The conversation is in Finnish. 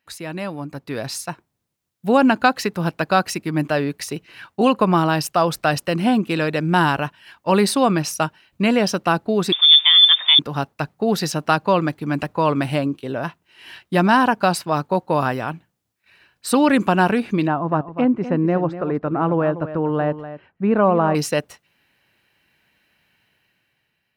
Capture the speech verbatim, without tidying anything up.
neuvontatyössä. Vuonna kaksituhattakaksikymmentäyksi ulkomaalaistaustaisten henkilöiden määrä oli Suomessa neljäsataakuusikymmentätuhatta kuusisataakolmekymmentäkolme henkilöä ja määrä kasvaa koko ajan. Suurimpana ryhminä ovat entisen Neuvostoliiton alueelta tulleet virolaiset,